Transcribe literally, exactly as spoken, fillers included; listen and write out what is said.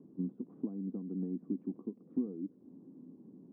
and some flames underneath which will cook through.